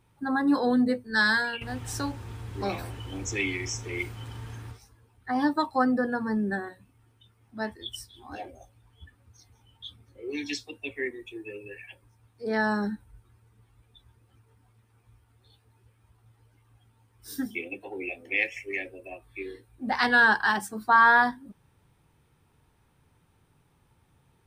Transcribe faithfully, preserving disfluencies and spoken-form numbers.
Naman you owned it na. That's so, ugh. Yeah, once a year stay. I have a condo naman na, but it's small. Yeah. We just put the furniture there. Yeah. Yeah, nagpakulang ref, we have a vacuum. The ano, uh, sofa.